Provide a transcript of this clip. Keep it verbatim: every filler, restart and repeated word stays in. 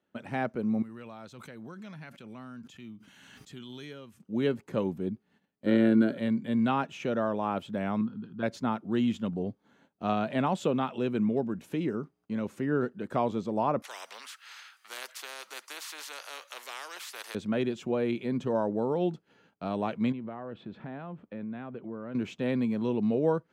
It happened when we realized, okay, we're going to have to learn to to live with COVID and and and not shut our lives down. That's not reasonable, uh, and also not live in morbid fear. You know, fear causes a lot of problems. That uh, that this is a, a virus that has made its way into our world, uh, like many viruses have, and now that we're understanding a little more,